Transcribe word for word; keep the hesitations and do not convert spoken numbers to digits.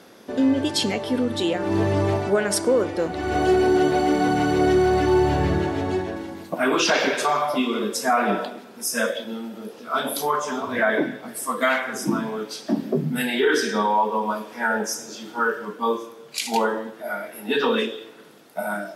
in medicina e chirurgia. Buon ascolto! I wish I could talk to you in Italian this afternoon, but unfortunately I, I forgot this language many years ago, although my parents, as you heard, were both born uh, in Italy. Uh,